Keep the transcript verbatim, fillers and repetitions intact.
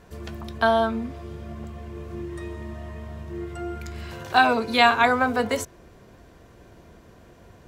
Um. Oh yeah, I remember this.